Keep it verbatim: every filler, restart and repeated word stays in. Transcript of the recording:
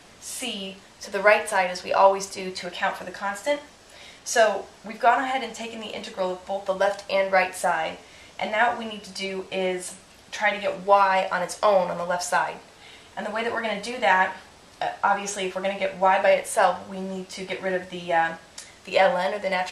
c to the right side as we always do to account for the constant. So we've gone ahead and taken the integral of both the left and right side, and now what we need to do is try to get y on its own on the left side. And the way that we're going to do that, uh, obviously if we're going to get y by itself, we need to get rid of the, uh, the ln, or the natural